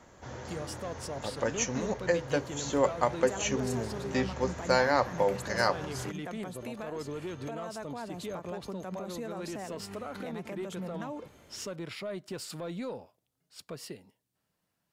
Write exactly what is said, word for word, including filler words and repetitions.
А почему это все? А почему ты поцарапал краб? Второй главе, в двенадцатом стихе апостол Павел говорит: со страхом и трепетом совершайте свое спасение.